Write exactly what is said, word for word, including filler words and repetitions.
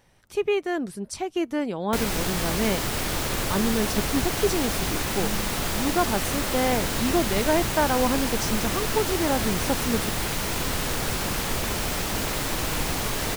티비든 무슨 책이든 영화든 뭐든 간에 아니면 제품 패키징일 수도 있고 누가 봤을 때 이거 내가 했다라고 하는 게 진짜 한 꼬집이라도 있었으면 좋겠다.